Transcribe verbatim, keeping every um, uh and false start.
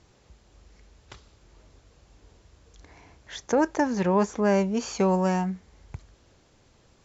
что то взрослое веселое